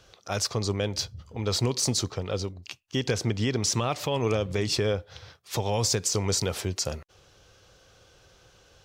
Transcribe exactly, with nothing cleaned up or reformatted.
als Konsument, um das nutzen zu können? Also geht das mit jedem Smartphone oder welche Voraussetzungen müssen erfüllt sein?